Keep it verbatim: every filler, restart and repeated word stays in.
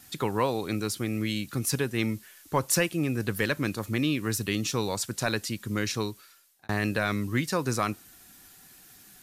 critical role in this when we consider them partaking in the development of many residential, hospitality, commercial, and um, retail design